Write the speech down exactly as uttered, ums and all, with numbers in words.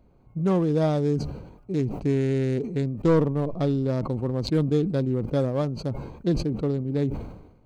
novedades este, en torno a la conformación de La Libertad Avanza, el sector de Milei